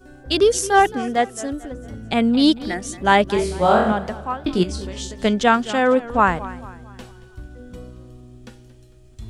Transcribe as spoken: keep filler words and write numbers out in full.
It is certain that simplicity and meekness, like it, were not the qualities which the conjuncture required.